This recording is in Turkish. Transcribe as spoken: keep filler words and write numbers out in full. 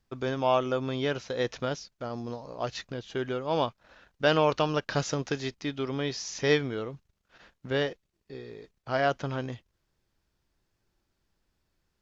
Benim ağırlığımın yarısı etmez. Ben bunu açık net söylüyorum ama ben ortamda kasıntı ciddi durmayı sevmiyorum. Ve e, hayatın hani